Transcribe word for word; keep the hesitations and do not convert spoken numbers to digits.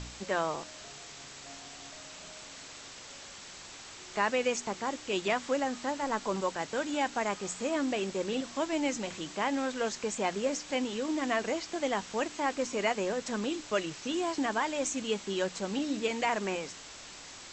Do. Cabe destacar que ya fue lanzada la convocatoria para que sean veinte mil jóvenes mexicanos los que se adiestren y unan al resto de la fuerza, que será de ocho mil policías navales y dieciocho mil gendarmes.